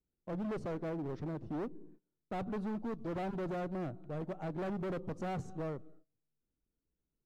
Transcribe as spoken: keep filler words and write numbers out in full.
अघिल्लो सरकारको घोषणा थियो ताप्लेजुङको दोभान बजारमा भएको आगलागीबाट पचास घर